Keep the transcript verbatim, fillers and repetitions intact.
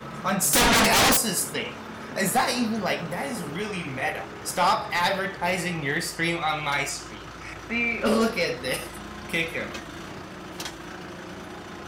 on someone else's thing. Is that even like, that is really meta. Stop advertising your stream on my stream. See, look at this. Kick him.